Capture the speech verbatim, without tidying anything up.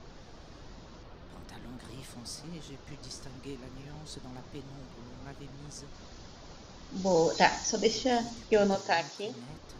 Pantalon gris foncé, j'ai pu distinguer la nuance dans la pénombre où l'on l'avait mise. Boh, cioè, so deixa eu anotar aqui.